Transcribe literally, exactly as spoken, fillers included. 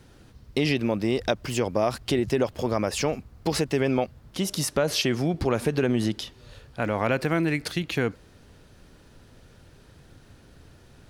Et j'ai demandé à plusieurs bars quelle était leur programmation pour cet événement. Qu'est-ce qui se passe chez vous pour la fête de la musique ? Alors à la Taverne électrique,